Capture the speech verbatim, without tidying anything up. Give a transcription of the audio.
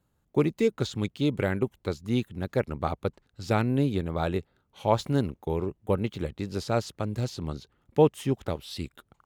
کُنہِ تہِ قٕسمٕکہِ برانڈُک تصدیق نہٕ کرنہٕ باپتھ زاننہٕ یِنہٕ وٲلہِ ہوسنن کوٚر گۄڈٕنِچہِ لَٹہِ زٕساس پندہَ ہَس منٛز پوتھیسُک توثیق۔